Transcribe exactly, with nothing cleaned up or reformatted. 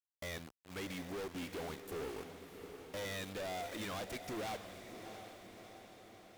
and maybe will be going forward. And, uh, you know, I think throughout